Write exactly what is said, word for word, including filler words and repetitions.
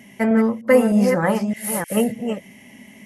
no país, não é? Em que